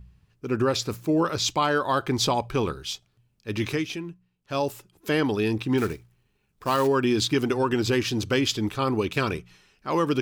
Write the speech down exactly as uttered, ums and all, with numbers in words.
that address the four Aspire Arkansas pillars: education, health, family, and community. Priority is given to organizations based in Conway County. However, the